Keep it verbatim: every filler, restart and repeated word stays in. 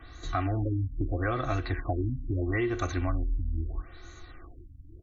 amb un valor superior al que estableix la Llei de Patrimoni Artístic.